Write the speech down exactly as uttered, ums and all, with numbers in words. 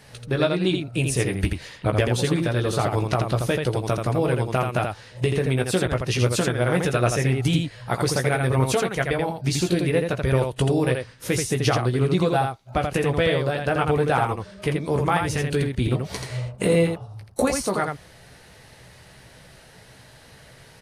della Lillì in Serie B. L'abbiamo seguita, lei lo sa, con tanto affetto, con tanto amore, con tanta determinazione e partecipazione, veramente dalla Serie D a questa grande promozione che abbiamo vissuto in diretta per otto ore festeggiando, glielo dico da partenopeo, da, da napoletano, che ormai mi sento irpino. Eh, questo